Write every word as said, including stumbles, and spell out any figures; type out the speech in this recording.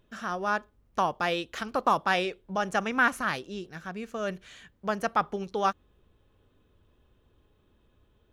นะคะว่าต่อไปครั้งต่อๆไปบอลจะไม่มาสายอีกนะคะพี่เฟิร์นบอลจะปรับปรุงตัว